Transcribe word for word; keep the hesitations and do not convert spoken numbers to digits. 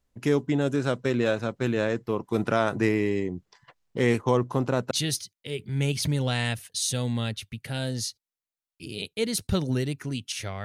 ¿Qué opinas de esa pelea, esa pelea de Thor contra, de eh, Hulk contra... Just, it makes me laugh so much because it is politically charged.